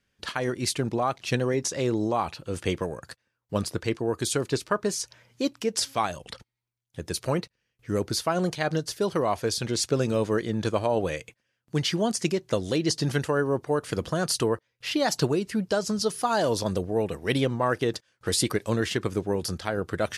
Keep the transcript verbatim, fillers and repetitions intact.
entire Eastern Bloc generates a lot of paperwork. Once the paperwork has served its purpose, it gets filed. At this point, Europa's filing cabinets fill her office and are spilling over into the hallway. When she wants to get the latest inventory report for the plant store, she has to wade through dozens of files on the world iridium market, her secret ownership of the world's entire production